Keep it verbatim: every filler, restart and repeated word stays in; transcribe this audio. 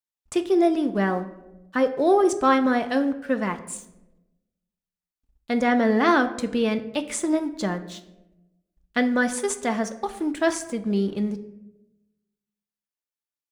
particularly well. I always buy my own cravats, and am allowed to be an excellent judge. And my sister has often trusted me in the